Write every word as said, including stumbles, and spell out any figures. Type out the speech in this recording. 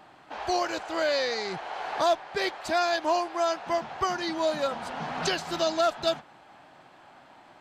Four to three. A big-time home run for Bernie Williams, just to the left of